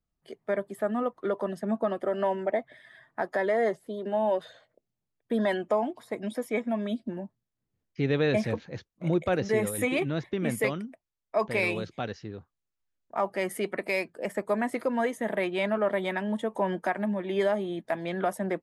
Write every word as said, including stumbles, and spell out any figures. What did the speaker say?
que- pero quizás no lo, lo conocemos con otro nombre. Acá le decimos pimentón, se- no sé si es lo mismo. Sí, debe de Es ser. co- Es muy de parecido. El pi- sí no es y se... pimentón, Ok, pero es parecido. ok, sí, porque se come así como dice, relleno, lo rellenan mucho con carnes molidas y también lo hacen de